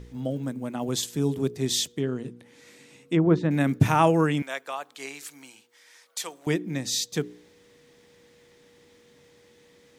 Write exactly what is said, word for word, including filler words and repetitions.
moment when I was filled with His Spirit. It was an empowering that God gave me to witness, to